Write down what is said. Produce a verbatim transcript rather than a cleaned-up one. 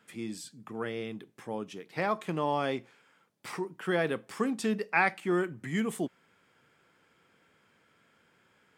his grand project. How can I pr- create a printed, accurate, beautiful